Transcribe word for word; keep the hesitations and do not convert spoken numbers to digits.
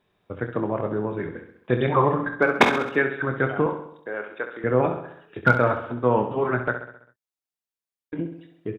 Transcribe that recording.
Perfecto, lo más rápido posible. Tenemos un experto en energía, ¿cierto? Richard Figueroa, que está trabajando todo en esta...